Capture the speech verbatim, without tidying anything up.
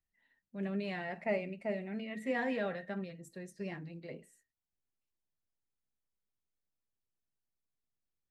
una unidad académica de una universidad y ahora también estoy estudiando inglés.